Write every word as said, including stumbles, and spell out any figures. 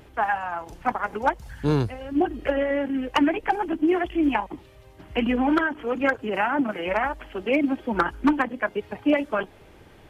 سبع دول. مد... أمريكا مدة مئة وعشرين يوم اللي هما سوريا وإيران والعراق والسودان والصومال، ما قاعد يكفي التحتية الكل.